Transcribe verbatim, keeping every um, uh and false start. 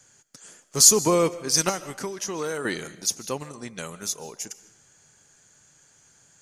The suburb is an agricultural area that is predominantly known as Orchard.